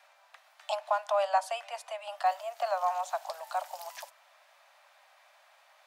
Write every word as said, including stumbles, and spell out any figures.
En cuanto el aceite esté bien caliente, las vamos a colocar con mucho